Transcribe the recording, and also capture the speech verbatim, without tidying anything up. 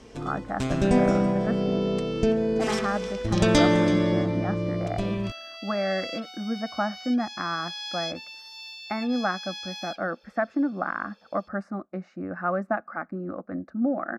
podcast episode, and I had this kind of revelation yesterday where it was a question that asked, like, any lack of percep- or perception of lack or personal issue, how is that cracking you open to more?